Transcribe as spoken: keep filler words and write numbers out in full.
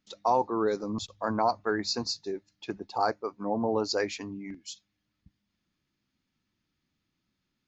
algorithms are not very sensitive to the type of normalization used.